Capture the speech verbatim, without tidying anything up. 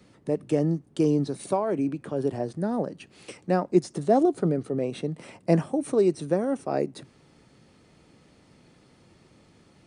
that gain, gains authority because it has knowledge. Now, it's developed from information, and hopefully it's verified to